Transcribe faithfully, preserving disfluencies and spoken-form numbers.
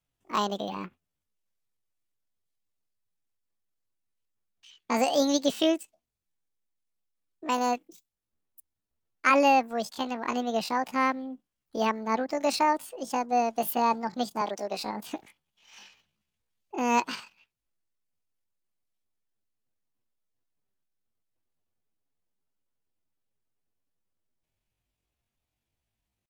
Einige, ja. Also, irgendwie gefühlt meine alle, wo ich kenne, wo Anime geschaut haben, die haben Naruto geschaut. Ich habe bisher noch nicht Naruto geschaut. Äh,